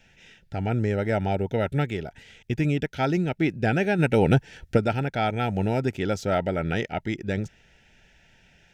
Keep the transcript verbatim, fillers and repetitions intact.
Taman මේ වගේ අමාරුවක වැටුණා කියලා. ඉතින් ඊට කලින් අපි දැනගන්නට ඕන ප්‍රධාන කාරණා මොනවද කියලා සොයා බලන්නයි අපි දැන්